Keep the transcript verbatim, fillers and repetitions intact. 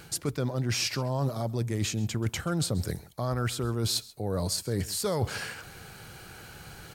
put them under strong obligation to return something, honor, service, or else faith. So